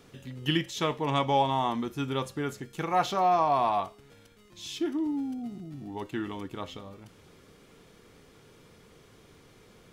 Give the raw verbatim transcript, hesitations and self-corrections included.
glitchar på den här banan betyder att spelet ska krascha. Tjoho! Vad kul om det kraschar.